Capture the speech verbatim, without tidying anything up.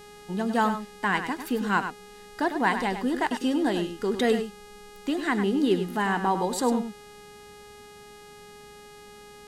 nhân dân tại các phiên họp, kết quả giải quyết các ý kiến nghị cử tri, tiến hành miễn nhiệm và bầu bổ sung